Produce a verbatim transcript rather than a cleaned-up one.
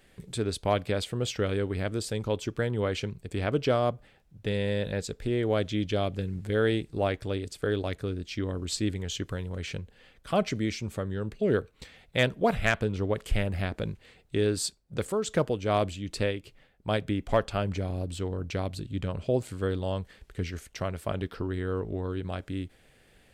to this podcast from Australia, we have this thing called superannuation. If you have a job, then it's a P A Y G job, then very likely, it's very likely that you are receiving a superannuation contribution from your employer. And what happens or what can happen is the first couple jobs you take might be part-time jobs or jobs that you don't hold for very long because you're trying to find a career, or you might be